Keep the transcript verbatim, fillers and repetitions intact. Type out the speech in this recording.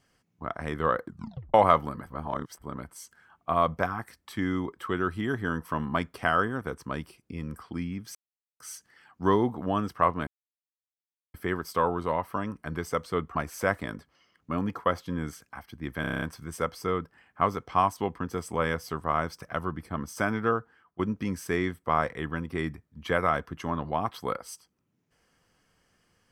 Well, hey, they all have limits. My Hollywood limits. Uh, back to Twitter here, hearing from Mike Carrier. That's Mike in Cleves. Rogue One is probably my favorite Star Wars offering, and this episode my second. My only question is, after the events of this episode, how is it possible Princess Leia survives to ever become a senator? Wouldn't being saved by a renegade Jedi put you on a watch list?